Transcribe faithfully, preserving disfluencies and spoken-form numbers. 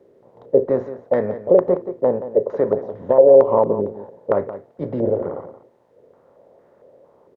It is enclitic and exhibits vowel harmony like idir.